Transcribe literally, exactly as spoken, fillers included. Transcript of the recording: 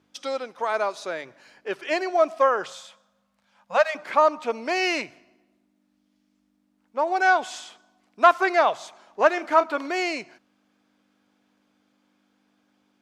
stood and cried out, saying, if anyone thirsts, let him come to me. No one else. Nothing else. Let him come to me.